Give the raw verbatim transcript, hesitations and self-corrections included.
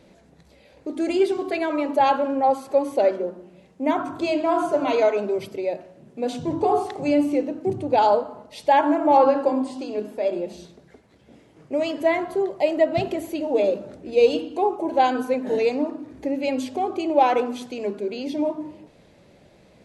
O turismo tem aumentado no nosso concelho, não porque é a nossa maior indústria, mas por consequência de Portugal estar na moda como destino de férias. No entanto, ainda bem que assim o é, e aí concordamos em pleno que devemos continuar a investir no turismo